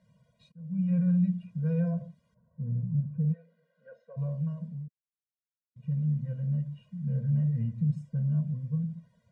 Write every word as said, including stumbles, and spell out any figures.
İşte bu yerellik veya e, ülkenin yasalarına, ülkenin geleneklerine, eğitim sistemine uygun